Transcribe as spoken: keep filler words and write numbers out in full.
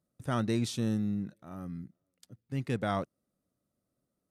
foundation, um, think about